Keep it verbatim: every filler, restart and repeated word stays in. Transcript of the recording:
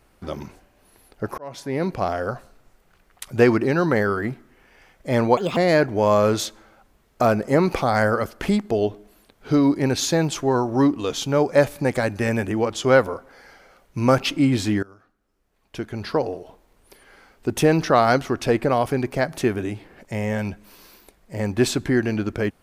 them across the empire. They would intermarry, and what you had was an empire of people who, in a sense, were rootless, no ethnic identity whatsoever. Much easier to control. The ten tribes were taken off into captivity and and disappeared into the page.